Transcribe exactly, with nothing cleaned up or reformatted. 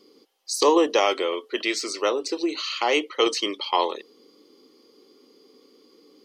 Solidago produces relatively high protein pollen.